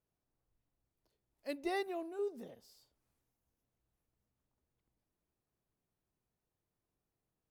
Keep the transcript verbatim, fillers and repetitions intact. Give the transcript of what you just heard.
And Daniel knew this.